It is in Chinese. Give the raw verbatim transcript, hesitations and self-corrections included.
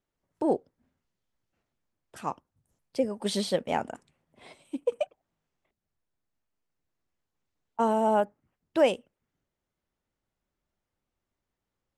不，好，这个故事是什么样的？呃，对，